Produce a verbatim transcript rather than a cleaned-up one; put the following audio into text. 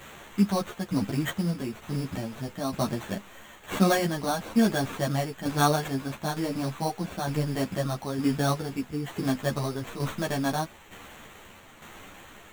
i podstaknu Prištinu da ispuni preuzete obaveze. Sole je naglasio da se Amerika zalaže za stavljanje u fokus agende prema kojoj bi Beograd i Priština trebalo da se usmere na rat